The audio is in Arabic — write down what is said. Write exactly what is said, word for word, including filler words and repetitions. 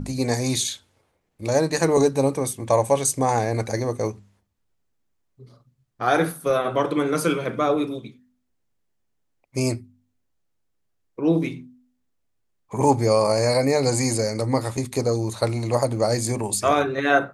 تيجي نعيش. الاغاني دي حلوه جدا، لو انت بس متعرفهاش اسمعها يعني هتعجبك قوي. عارف آه، برضو من الناس اللي بحبها قوي روبي. مين؟ روبي. روبي، اه، هي اغانيها لذيذه يعني، دمها خفيف كده وتخلي الواحد يبقى عايز يرقص اه، يعني. اللي هي